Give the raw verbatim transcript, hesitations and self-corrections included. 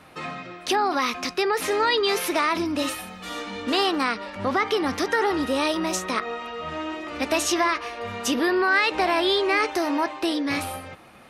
今日はとてもすごいニュースがあるんです。メイがお化けのトトロに出会いました。私は自分も会えたらいいなと思っています。